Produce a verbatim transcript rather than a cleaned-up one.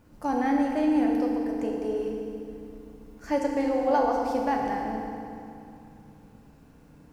ก่อนหน้านี้ก็ยังเห็นตัวปกติดีใครจะไปรู้ล่ะว่าเขาคิดแบบนั้น